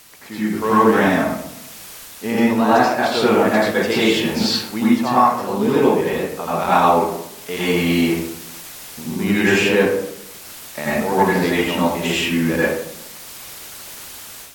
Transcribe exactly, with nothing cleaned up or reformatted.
to the program. In the last episode on expectations, we talked a little bit about a leadership and organizational issue that